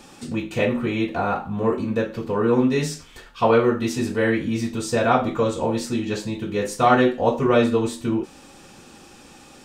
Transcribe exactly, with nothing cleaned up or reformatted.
we can create a more in-depth tutorial on this. However, this is very easy to set up because obviously you just need to get started, authorize those two